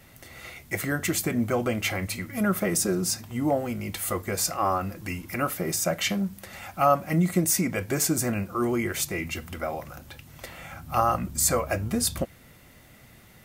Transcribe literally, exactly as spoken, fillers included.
If you're interested in building QIIME two interfaces, you only need to focus on the interface section, um, and you can see that this is in an earlier stage of development. Um, so at this point,